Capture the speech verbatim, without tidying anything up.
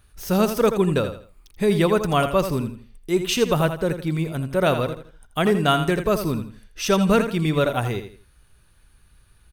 सहस्रकुंड हे यवतमाळपासून एकशे बहात्तर किमी अंतरावर आणि नांदेडपासून शंभर किमीवर आहे.